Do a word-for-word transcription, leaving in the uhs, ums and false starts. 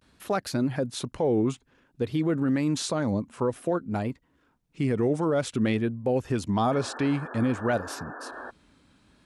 Flexen had supposed that he would remain silent for a fortnight. He had overestimated both his modesty and his reticence.